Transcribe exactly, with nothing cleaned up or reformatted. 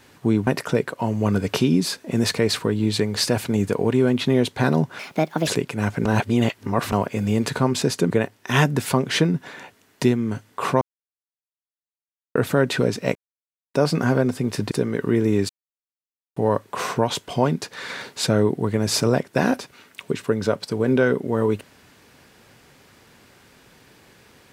we right click on one of the keys. In this case, we're using Stephanie, the audio engineer's panel. That obviously can happen in the intercom system. We're going to add the function dim cross, referred to as X. Doesn't have anything to do with them. It really is for cross point. So we're going to select that, which brings up the window where we